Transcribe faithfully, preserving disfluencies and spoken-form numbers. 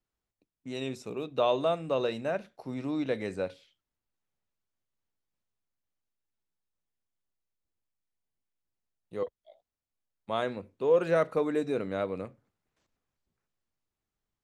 Yeni bir soru. Daldan dala iner, kuyruğuyla gezer. Yok. Maymun. Doğru cevap kabul ediyorum ya bunu.